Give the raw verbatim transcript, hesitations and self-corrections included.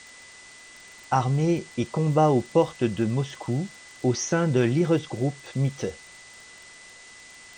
Armee et combat aux portes de Moscou au sein de l'Heeresgruppe Mitte.